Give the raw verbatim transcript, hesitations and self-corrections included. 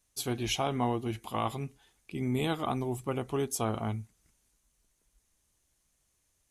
Als wir die Schallmauer durchbrachen, gingen mehrere Anrufe bei der Polizei ein.